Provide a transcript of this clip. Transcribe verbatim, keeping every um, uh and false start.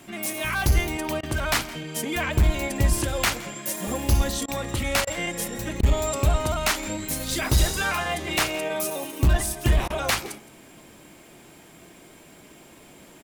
عادي ولا يعني نسوي هم شوكيت ذكراني شعب عليهم مستحب